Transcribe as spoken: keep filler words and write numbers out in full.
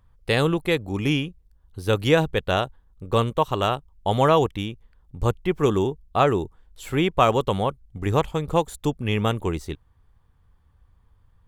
তেওঁলোকে গোলী, জগ্গিয়াহপেটা, গন্তশালা, অমৰাৱতী, ভট্টিপ্ৰোলু আৰু শ্ৰী পাৰ্বতমত বৃহৎ সংখ্যক স্তূপ নিৰ্মাণ কৰিছিল।